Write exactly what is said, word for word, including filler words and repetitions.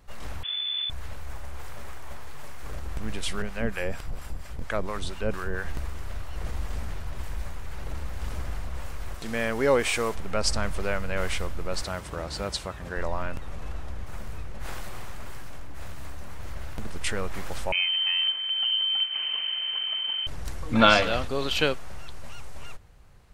We just ruined their day. God, Lords of the Dead were here. Dude, man, we always show up at the best time for them, and they always show up at the best time for us. That's fucking great align. Look at the trail of people fall. Nice. Down goes the ship.